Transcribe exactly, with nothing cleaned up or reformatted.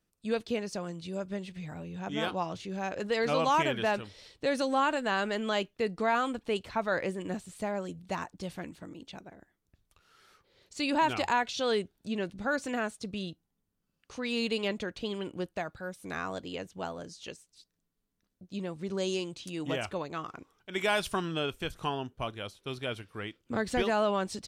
you have Candace Owens, you have Ben Shapiro, you have yep. Matt Walsh, you have there's I a lot Candace of them. Too. There's a lot of them, and like the ground that they cover isn't necessarily that different from each other. So you have no. to actually, you know, the person has to be creating entertainment with their personality as well as just, you know, relaying to you what's yeah. going on. And the guys from the Fifth Column podcast, those guys are great. Mark Sardella Bill- wants to